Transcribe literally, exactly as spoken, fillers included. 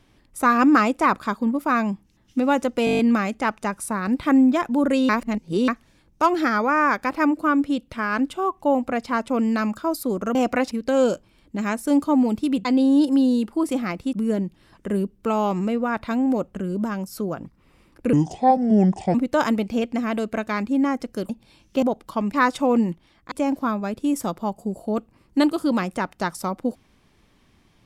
สามหมายจับค่ะคุณผู้ฟังไม่ว่าจะเป็นหมายจับจากศาลธัญบุรีต้องหาว่ากระทำความผิดฐานฉ้อโกงประชาชนนำเข้าสู่ระบบประชิวเตอร์นะคะซึ่งข้อมูลที่บิดอันนี้มีผู้เสียหายที่เบือนหรือปลอมไม่ว่าทั้งหมดหรือบางส่วนหรือข้อมูลคอมพิวเตอร์อันเป็นเท็จนะคะโดยประการที่น่าจะเกิดแก่ระบบคอมพิวเตอร์ชนแจ้งความไว้ที่สภ.คูคตนั่นก็คือหมายจับจากสภ.คู